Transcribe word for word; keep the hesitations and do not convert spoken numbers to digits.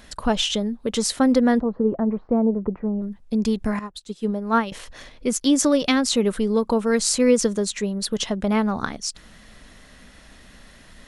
question, which is fundamental to the understanding of the dream, indeed perhaps to human life, is easily answered if we look over a series of those dreams which have been analyzed.